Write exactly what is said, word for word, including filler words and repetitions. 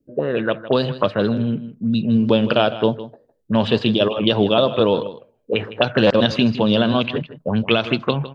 De verdad puedes pasar un, un buen rato. No sé si ya lo hayas jugado, pero es Castlevania Sinfonía de la Noche, es un clásico